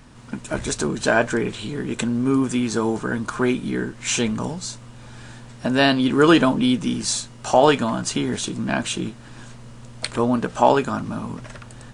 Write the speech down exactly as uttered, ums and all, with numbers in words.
I've just exaggerated here. You can move these over and create your shingles. And then you really don't need these polygons here, so you can actually go into polygon mode